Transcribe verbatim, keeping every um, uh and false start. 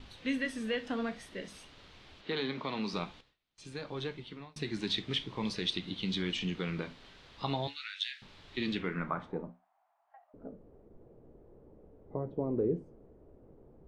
Biz de sizleri tanımak isteriz. Gelelim konumuza. Size Ocak iki bin on sekiz'de çıkmış bir konu seçtik ikinci ve üçüncü bölümde. Ama ondan önce birinci bölümle başlayalım. Part bir'dayız.